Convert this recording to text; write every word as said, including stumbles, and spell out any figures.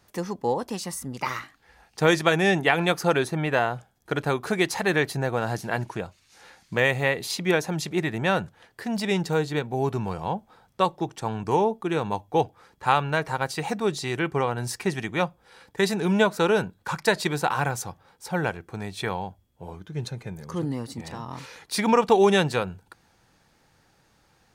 후보 되셨습니다. 저희 집안은 양력설을 셉니다. 그렇다고 크게 차례를 지내거나 하진 않고요. 매해 십이월 삼십일일이면 큰 집인 저희 집에 모두 모여 떡국 정도 끓여 먹고 다음날 다 같이 해돋이를 보러 가는 스케줄이고요. 대신 음력설은 각자 집에서 알아서 설날을 보내죠. 어, 이것도 괜찮겠네요. 그렇네요, 진짜. 예. 지금으로부터 오 년 전